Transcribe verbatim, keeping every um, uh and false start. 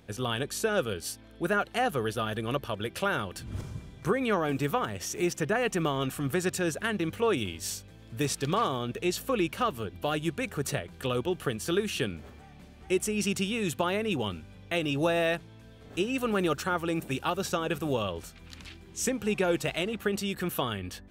as Linux servers, without ever residing on a public cloud. Bring your own device is today a demand from visitors and employees. This demand is fully covered by Ubiquitech Global Print Solution. It's easy to use by anyone, anywhere, even when you're traveling to the other side of the world. Simply go to any printer you can find,